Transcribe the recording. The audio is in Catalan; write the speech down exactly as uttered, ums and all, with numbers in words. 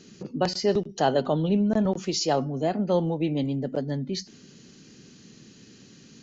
Va ser adoptada com l'himne no oficial modern del moviment independentista.